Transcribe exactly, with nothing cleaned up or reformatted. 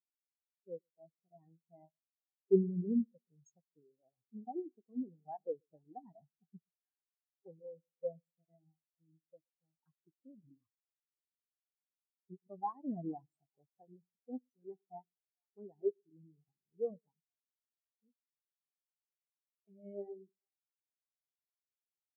che può essere anche un momento pensativo, magari un secondo non guardo il cellulare, o può essere appunto attitudine, di provare una rilassare questa è una situazione che magari ti viene meravigliosa. E